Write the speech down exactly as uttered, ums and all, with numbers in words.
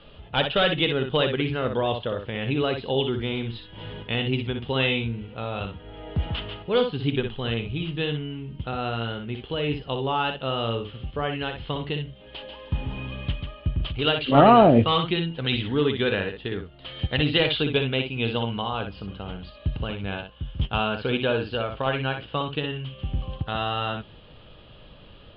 I tried to get him to play, but he's not a Brawl Star fan. He likes older games, and he's been playing... Uh, what else has he been playing? He's been... Um, he plays a lot of Friday Night Funkin'. He likes Friday Night Funkin'. I mean, he's really good at it, too. And he's actually been making his own mods sometimes, playing that. Uh, so he does uh, Friday Night Funkin'. Uh,